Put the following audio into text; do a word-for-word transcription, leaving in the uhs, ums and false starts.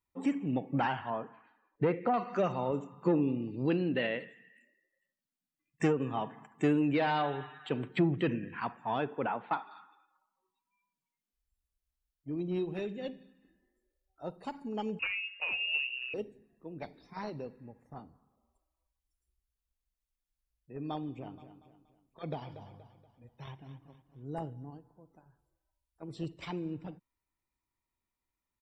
chức một đại hội để có cơ hội cùng huynh đệ tương hợp, tương giao trong chu trình học hỏi của đạo Pháp. Dù nhiều hay ít, ở khắp năm ít cũng gặt hái được một phần, để mong rằng có đại đại để ta đang lời nói của ta trong sự thành thật